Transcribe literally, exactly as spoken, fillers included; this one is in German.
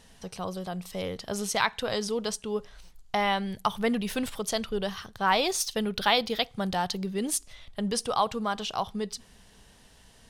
die Klausel dann fällt. Also es ist ja aktuell so, dass du, ähm, auch wenn du die fünf Prozent Hürde reißt, wenn du drei Direktmandate gewinnst, dann bist du automatisch auch mit